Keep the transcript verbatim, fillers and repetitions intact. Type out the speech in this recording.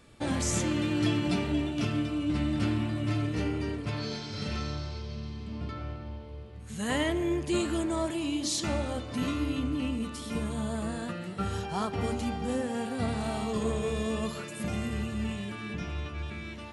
Δεν τη γνωρίζω την ίδια από την πέρα όχθη.